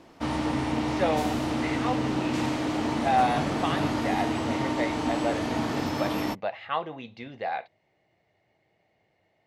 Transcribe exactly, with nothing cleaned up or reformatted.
So how do we uh, find that? I think I, I led it into this question, but how do we do that?